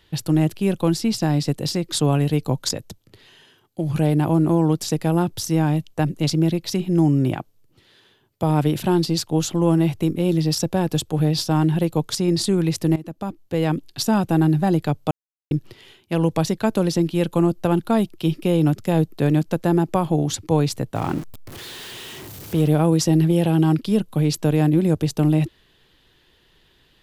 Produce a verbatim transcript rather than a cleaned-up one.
paljastuneet kirkon sisäiset seksuaalirikokset. Uhreina on ollut sekä lapsia että esimerkiksi nunnia. Paavi Franciscus luonnehti eilisessä päätöspuheessaan rikoksiin syyllistyneitä pappeja saatanan välikappaleiksi ja lupasi katolisen kirkon ottavan kaikki keinot käyttöön, jotta tämä pahuus poistetaan. Pirjo Auvisen vieraana on kirkkohistorian yliopiston lehti.